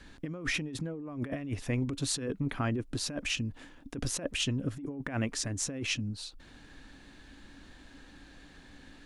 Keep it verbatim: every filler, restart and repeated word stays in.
Emotion is no longer anything but a certain kind of perception, the perception of the organic sensations.